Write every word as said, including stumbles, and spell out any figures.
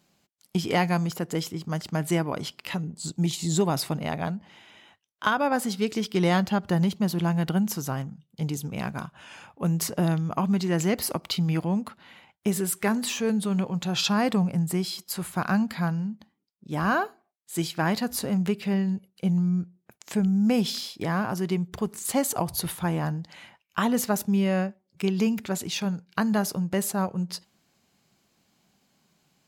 Ich ärgere mich tatsächlich manchmal sehr, boah, ich kann mich sowas von ärgern. Aber was ich wirklich gelernt habe, da nicht mehr so lange drin zu sein in diesem Ärger. Und ähm, auch mit dieser Selbstoptimierung ist es ganz schön, so eine Unterscheidung in sich zu verankern. Ja, sich weiterzuentwickeln in für mich, ja, also den Prozess auch zu feiern. Alles, was mir gelingt, was ich schon anders und besser und